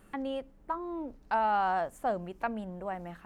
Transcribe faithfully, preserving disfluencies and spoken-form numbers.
อันนี้ต้องเอ่อเสริมวิตามินด้วยไหมคะ